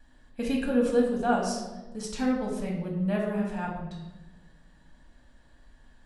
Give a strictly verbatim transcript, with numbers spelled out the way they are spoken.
If he could have lived with us, this terrible thing would never have happened.